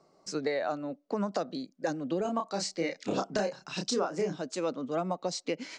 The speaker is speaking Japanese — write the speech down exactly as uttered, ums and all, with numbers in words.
であのこの度あのドラマ化してはだいはちわ全はちわのドラマ化して